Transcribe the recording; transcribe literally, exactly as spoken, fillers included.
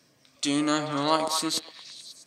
Do you know who likes this?